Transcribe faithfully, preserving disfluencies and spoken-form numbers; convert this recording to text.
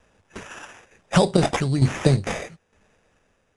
Help us to rethink